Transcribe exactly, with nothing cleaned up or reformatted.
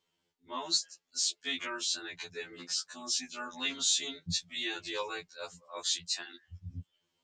Most speakers and academics consider Limousin to be a dialect of Occitan.